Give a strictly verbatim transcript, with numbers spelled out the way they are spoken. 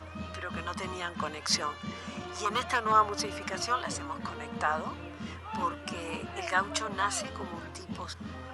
pero que no tenían conexión. Y en esta nueva musificación las hemos conectado porque el gaucho nace como un tipo